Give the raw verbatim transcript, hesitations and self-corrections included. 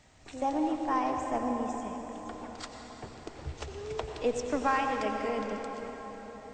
seventy-five seventy-six. It's provided a good